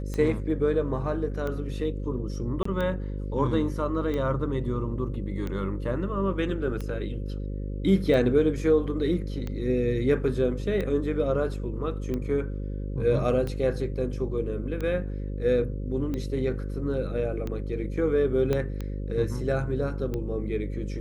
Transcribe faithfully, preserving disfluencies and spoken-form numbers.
safe Hı. bir böyle mahalle tarzı bir şey kurmuşumdur ve orada Hı. insanlara yardım ediyorumdur gibi görüyorum kendimi ama benim de mesela ilk ilk yani böyle bir şey olduğunda ilk e, yapacağım şey önce bir araç bulmak. Çünkü Hı e, hı. araç gerçekten çok önemli ve e, bunun işte yakıtını ayarlamak gerekiyor ve böyle Hı e, hı. silah milah da bulmam gerekiyor. Çünkü